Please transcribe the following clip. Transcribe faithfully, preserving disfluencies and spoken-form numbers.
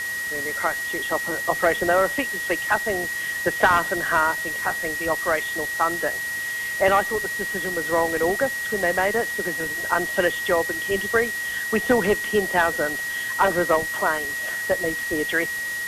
In the Christchurch op- operation, they were effectively cutting the staff in half and cutting the operational funding. And I thought this decision was wrong in August when they made it because it was an unfinished job in Canterbury. We still have ten thousand unresolved claims that need to be addressed.